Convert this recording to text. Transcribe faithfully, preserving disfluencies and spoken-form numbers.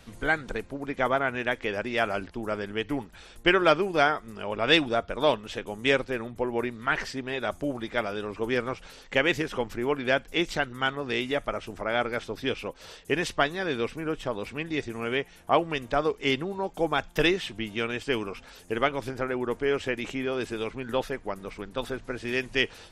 en plan República Bananera quedaría a la altura del betún. Pero la duda, o la deuda, perdón, se convierte en un polvorín máxime la pública, la de los gobiernos, que a veces con frivolidad echan mano de ella para sufragar gasto ocioso. En España, de dos mil ocho a dos mil diecinueve, ha aumentado en uno coma tres billones de euros. El Banco Central Europeo se ha erigido desde dos mil doce, cuando su entonces presidente